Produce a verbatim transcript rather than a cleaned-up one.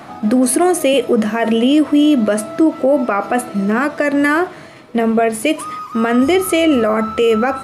दूसरों से उधार ली हुई वस्तु को वापस ना करना। नंबर सिक्स, मंदिर से लौटते वक्त